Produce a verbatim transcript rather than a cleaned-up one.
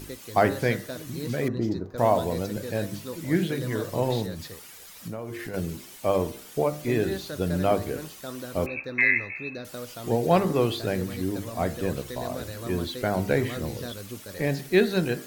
I think may be the problem, and, and using your own notion of what is the nugget of, well, one of those things you identified is foundationalism. And isn't it